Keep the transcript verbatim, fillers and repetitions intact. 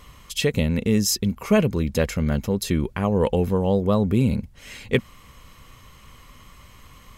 Chicken is incredibly detrimental to our overall well-being. It